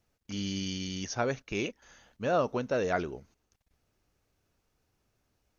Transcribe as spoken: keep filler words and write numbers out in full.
Y ¿sabes qué? Me he dado cuenta de algo.